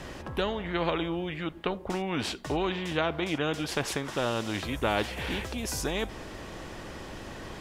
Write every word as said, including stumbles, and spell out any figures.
Então, de Hollywood, o Tom Cruise, hoje já beirando os sessenta anos de idade, e que sempre